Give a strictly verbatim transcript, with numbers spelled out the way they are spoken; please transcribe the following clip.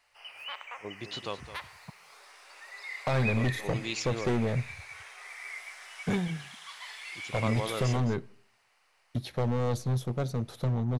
Bir tutam. Aynen bir tutam. Bir çok sevdim yani. İki parmağın arasına. İki parmağın arasına sokarsan tutam olmaz.